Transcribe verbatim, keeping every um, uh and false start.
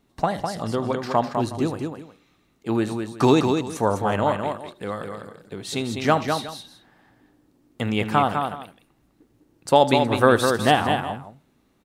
plans, plans under what under Trump, Trump was, was doing. doing. It was, it was good, good for, for minorities. minorities. They were, they were, they were seeing, seeing jumps, jumps in the economy. In the economy. It's all it's being all reversed, reversed now. now.